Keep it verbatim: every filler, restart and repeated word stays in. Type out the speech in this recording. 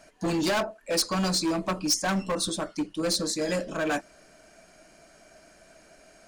Punjab es conocido en Pakistán por sus actitudes sociales relativas